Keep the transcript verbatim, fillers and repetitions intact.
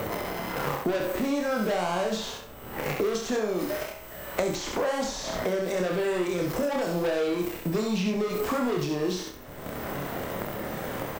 What Peter does is to express in, in a very important way these unique privileges